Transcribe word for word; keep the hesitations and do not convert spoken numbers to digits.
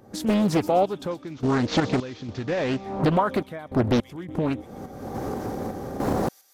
This means if all the tokens were in circulation today, the market cap would be three point